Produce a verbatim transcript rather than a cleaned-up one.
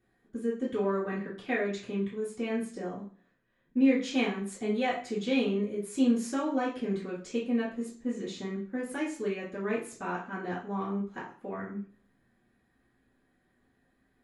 was at the door when her carriage came to a standstill. Mere chance, and yet to Jane it seemed so like him to have taken up his position precisely at the right spot on that long platform.